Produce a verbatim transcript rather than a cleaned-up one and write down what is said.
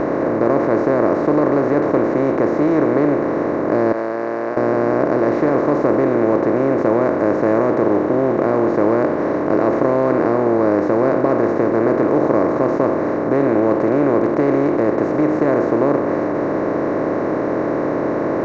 عند رفع سعر السولار الذي يدخل فيه كثير من الأشياء الخاصة بالمواطنين، سواء سيارات الركوب أو سواء الأفران أو سواء بعض الاستخدامات الأخرى الخاصة بالمواطنين. وبالتالي تثبيت سعر السولار